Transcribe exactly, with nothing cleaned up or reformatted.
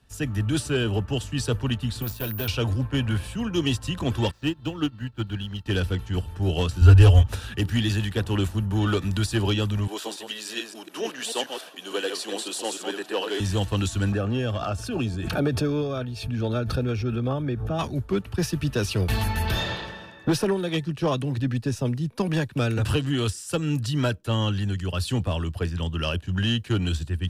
Sec des Deux-Sèvres poursuit sa politique sociale d'achat groupé de fioul domestique en Touarté dans le but de limiter la facture pour ses adhérents. Et puis les éducateurs de football de Sévrien de nouveau sensibilisés au don du sang. Une nouvelle action en ce sens avait été organisée en fin de semaine dernière à Cerizay. À météo à l'issue du journal, très nuageux demain, mais pas ou peu de précipitations. Le salon de l'agriculture a donc débuté samedi, tant bien que mal. Prévu samedi matin, l'inauguration par le président de la République ne s'est effectuée